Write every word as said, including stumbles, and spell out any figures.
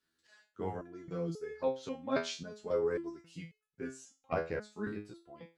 go over and leave those. They help so much, and that's why we're able to keep this podcast free at this point.